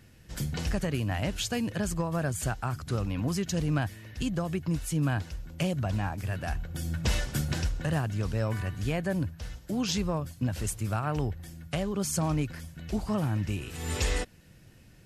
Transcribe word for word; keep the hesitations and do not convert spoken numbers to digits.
Katarina Epštajn razgovara sa aktuelnim muzičarima i dobitnicima E B A nagrada. Radio Beograd jedan uživo na festivalu Eurosonic u Holandiji.